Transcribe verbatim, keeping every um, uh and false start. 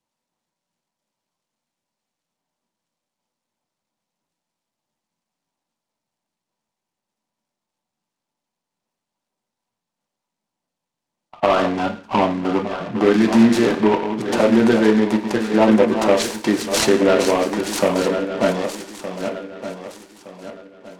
Aynen, anladım. Böyle deyince bu İtalya'da Venedik'te filan da bu tarz şeyler vardı sanırım. Hani